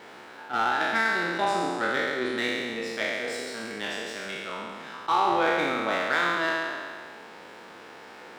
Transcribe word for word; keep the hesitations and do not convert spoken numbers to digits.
Uh, apparently, the Boston project, who is making this spectra six hundred S H seventy film, are working on a way around that.